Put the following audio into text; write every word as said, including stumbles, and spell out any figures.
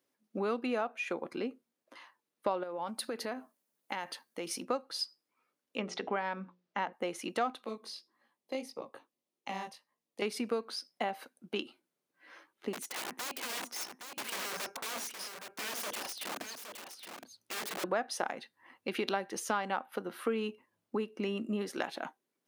will be up shortly. Follow on Twitter at DesiBooks, Instagram at desi.books, Facebook at DesiBooksFB. Please tag podcasts if you have requests or suggestions. Go to the website if you'd like to sign up for the free weekly newsletter.